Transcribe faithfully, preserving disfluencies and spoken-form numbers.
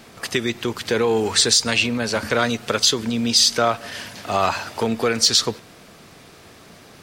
aktivitu, kterou se snažíme zachránit pracovní místa a konkurenceschopnost